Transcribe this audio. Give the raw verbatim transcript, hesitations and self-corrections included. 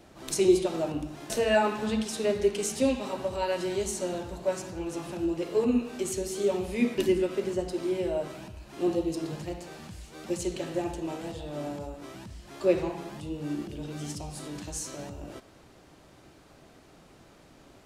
C'est une histoire d'amour. C'est un projet qui soulève des questions par rapport à la vieillesse, pourquoi est-ce qu'on les enferme dans des homes, et c'est aussi en vue de développer des ateliers dans des maisons de retraite pour essayer de garder un témoignage cohérent de leur existence, d'une trace